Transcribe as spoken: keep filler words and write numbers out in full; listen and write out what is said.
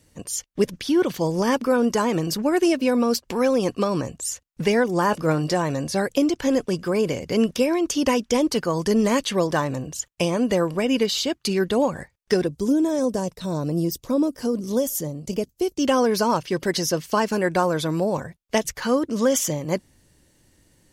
with beautiful lab-grown diamonds worthy of your most brilliant moments. Their lab-grown diamonds are independently graded and guaranteed identical to natural diamonds, and they're ready to ship to your door. Go to Blue Nile dot com and use promo code LISTEN to get fifty dollars off your purchase of five hundred dollars or more. That's code LISTEN at